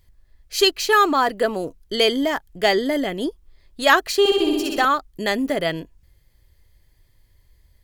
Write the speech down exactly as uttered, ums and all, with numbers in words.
శిక్షామార్గము Lella గల్లలని యాక్షేపించితా నందఱన్.